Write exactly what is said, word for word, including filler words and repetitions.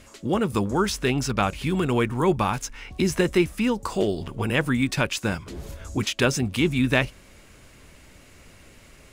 One of the worst things about humanoid robots is that they feel cold whenever you touch them, which doesn't give you that